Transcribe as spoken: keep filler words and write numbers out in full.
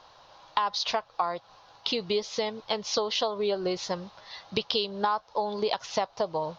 Abstract art, Cubism, and social realism became not only acceptable